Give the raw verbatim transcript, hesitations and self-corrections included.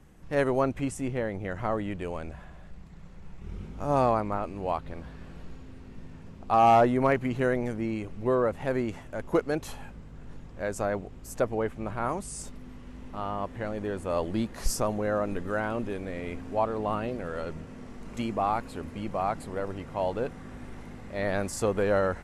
Hey everyone, P C Herring here. How are you doing? Oh, I'm out and walking. Uh, you might be hearing the whir of heavy equipment as I step away from the house. Uh, apparently there's a leak somewhere underground in a water line or a D box or B box or whatever he called it. And so they are